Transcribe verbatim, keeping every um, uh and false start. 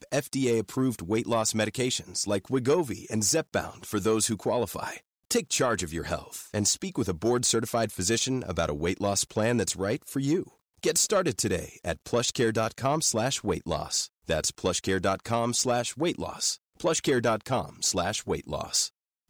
F D A-approved weight loss medications like Wegovy and Zepbound for those who qualify. Take charge of your health and speak with a board-certified physician about a weight loss plan that's right for you. Get started today at plushcare.com slash weight loss. That's plushcare.com slash weight loss. plushcare.com slash weight loss.